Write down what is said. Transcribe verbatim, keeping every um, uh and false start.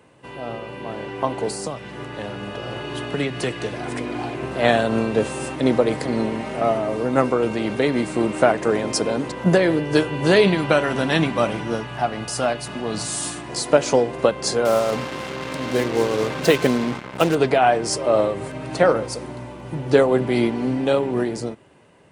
Uh, my uncle's son, and uh, was pretty addicted after that. And if anybody can uh, remember the baby food factory incident, they, they they knew better than anybody that having sex was special, but uh, they were taken under the guise of terrorism. There would be no reason